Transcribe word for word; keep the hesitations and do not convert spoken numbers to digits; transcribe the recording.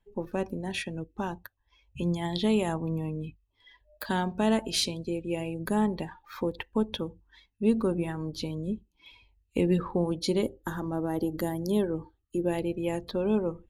Rift Valley National Park, enyanja ya Bunyonyi, Kampala ishengero rya Uganda, Fort Portal, Bigo bya Mugyenyi, ebihuugire aha mabaare ga Nyero, ibaare rya Tororo